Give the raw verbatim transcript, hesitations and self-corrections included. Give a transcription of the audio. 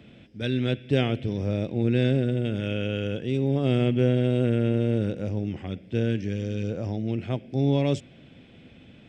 بل متعت هؤلاء وآباءهم حتى جاءهم الحق ورسول